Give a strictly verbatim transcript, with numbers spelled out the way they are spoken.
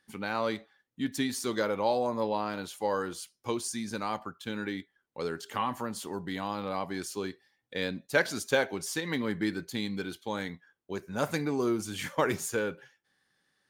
finale. U T still got it all on the line as far as postseason opportunity, whether it's conference or beyond, obviously. And Texas Tech would seemingly be the team that is playing with nothing to lose, as you already said.